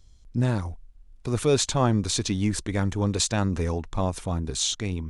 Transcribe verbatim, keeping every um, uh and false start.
Now, for the first time the city youth began to understand the old Pathfinder's scheme.